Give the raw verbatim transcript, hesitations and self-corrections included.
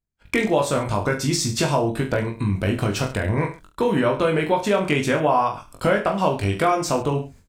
經過上頭嘅指示之後，決定唔俾佢出境。高如有對美國之音記者話，佢喺等候期間受到